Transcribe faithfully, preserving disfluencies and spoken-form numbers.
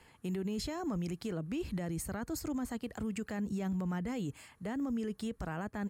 Indonesia memiliki lebih dari seratus rumah sakit rujukan yang memadai dan memiliki peralatan